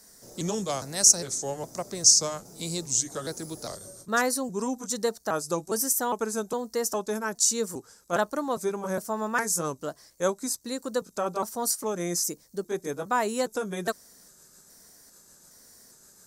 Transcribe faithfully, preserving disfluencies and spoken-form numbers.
E não dá nessa reforma para pensar em reduzir carga tributária. Mais um grupo de deputados da oposição apresentou um texto alternativo para promover uma reforma mais ampla. É o que explica o deputado Afonso Florense, do P T da Bahia, também da